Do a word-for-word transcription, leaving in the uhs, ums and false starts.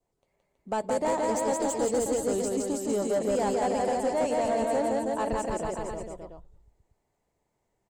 Batera, estatus bereziko instituzio berria aldarrikatzera iragatzen arrastero.